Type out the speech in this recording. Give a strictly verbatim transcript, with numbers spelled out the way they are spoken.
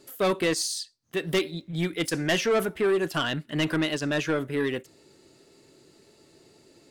focus that, that you it's a measure of a period of time. An increment is a measure of a period of time.